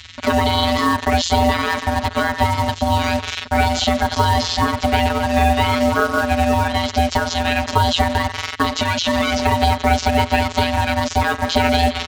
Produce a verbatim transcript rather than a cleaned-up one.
Pressing down for the carpet and the floor. We're in super plus, I'm demanding we're moving. We're working more, there's details, you're in a pleasure. But I'm trying to show you it's gonna be a price to get that thing out of this opportunity.